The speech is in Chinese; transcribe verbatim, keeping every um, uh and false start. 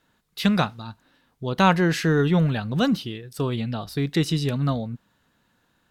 听感吧。我大致是用两个问题作为引导，所以这期节目呢，我们